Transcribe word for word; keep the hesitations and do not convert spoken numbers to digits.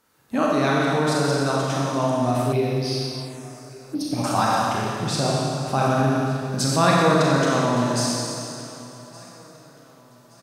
You know what the average horse says enough to trundle off roughly is? It's about five hundred or so, five hundred. And some fine chords in our trombone in this.